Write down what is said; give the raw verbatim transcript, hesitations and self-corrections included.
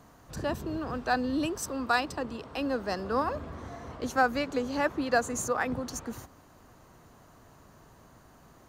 treffen und dann linksrum weiter die enge Wendung. Ich war wirklich happy, dass ich so ein gutes Gefühl